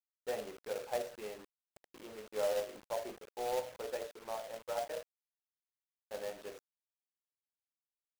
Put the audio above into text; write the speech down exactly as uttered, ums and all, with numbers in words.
then you've got to paste in the image U R L that you copied before, quotation mark and bracket, and then just